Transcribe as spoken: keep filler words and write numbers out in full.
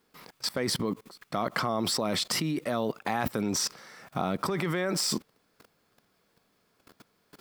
It's facebook.com slash TL Athens. Uh, click events.